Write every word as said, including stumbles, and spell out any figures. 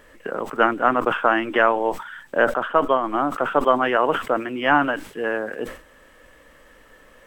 وخدان أنا بخاين جاو خخضانا خخضانا يارختا من يانت